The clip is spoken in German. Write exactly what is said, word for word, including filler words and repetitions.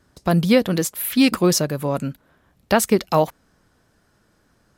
expandiert und ist viel größer geworden. Das gilt auch